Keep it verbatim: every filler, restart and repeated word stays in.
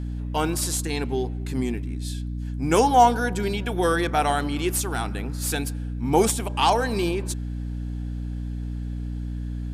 unsustainable communities. No longer do we need to worry about our immediate surroundings, since most of our needs